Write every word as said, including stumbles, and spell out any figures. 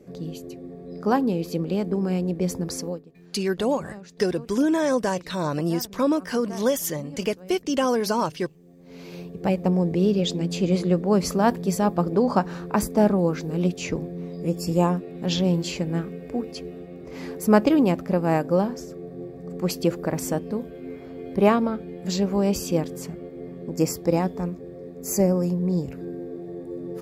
Есть. Кланяюсь земле, думая о небесном своде. To your door, go to blue nile dot com and use promo code LISTEN to get fifty dollars off your... И поэтому бережно, через любовь, сладкий запах духа, осторожно лечу. Ведь я женщина, путь. Смотрю, не открывая глаз, впустив красоту прямо в живое сердце, где спрятан целый мир.